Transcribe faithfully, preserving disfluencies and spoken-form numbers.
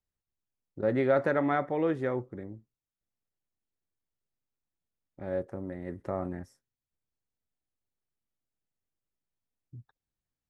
Zé de Gato era mais apologia ao crime. É, também, ele tá nessa.